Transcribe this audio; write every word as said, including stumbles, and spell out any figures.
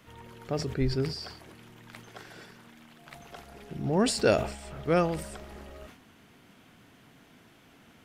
Puzzle pieces. More stuff. Well.